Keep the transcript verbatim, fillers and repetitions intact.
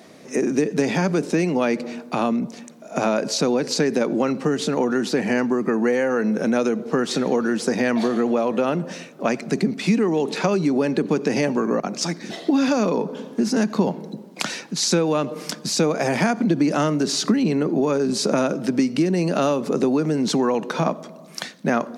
They, they have a thing like, um, uh, so let's say that one person orders the hamburger rare and another person orders the hamburger well done. Like the computer will tell you when to put the hamburger on. It's like, whoa, isn't that cool? So, um, so it happened to be on the screen was uh, the beginning of the Women's World Cup. Now,